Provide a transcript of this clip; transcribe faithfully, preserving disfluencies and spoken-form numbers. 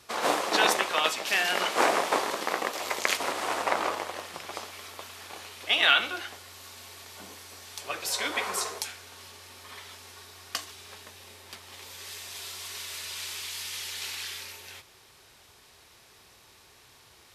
Just because you can. And, like the scoop, you can scoop.